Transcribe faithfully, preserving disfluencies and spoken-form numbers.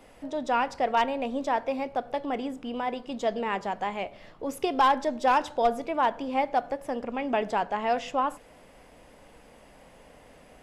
जो जांच करवाने नहीं जाते हैं तब तक मरीज बीमारी की जद में आ जाता है। उसके बाद जब जांच पॉजिटिव आती है तब तक संक्रमण बढ़ जाता है और श्वास